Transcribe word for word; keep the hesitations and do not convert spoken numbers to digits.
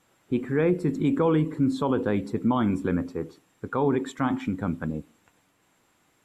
He created Egoli Consolidated Mines Limited, a gold extraction company.